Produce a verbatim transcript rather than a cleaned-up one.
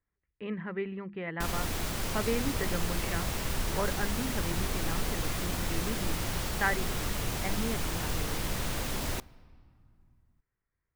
ان حویلیوں کے علاوہ حویلی تجمل شاہ اور اندھی حویلی کے نام سے مشہور حویلی بھی تاریخی اہمیت ہے۔